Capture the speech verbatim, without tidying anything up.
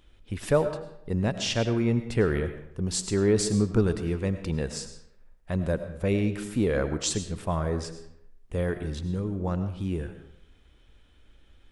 He felt, in that shadowy interior, the mysterious immobility of emptiness, and that vague fear which signifies, "There is no one here."